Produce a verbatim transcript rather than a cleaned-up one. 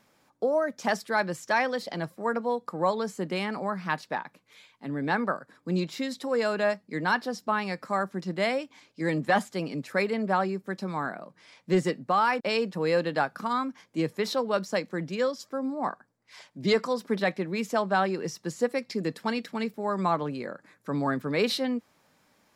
Or test drive a stylish and affordable Corolla sedan or hatchback. And remember, when you choose Toyota, you're not just buying a car for today, you're investing in trade-in value for tomorrow. Visit buy a toyota dot com, the official website for deals, for more. Vehicles' projected resale value is specific to the twenty twenty-four model year. For more information,